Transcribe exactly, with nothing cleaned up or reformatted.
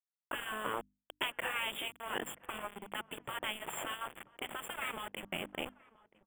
um, encouraging was from the people that you serve. It's also very motivating.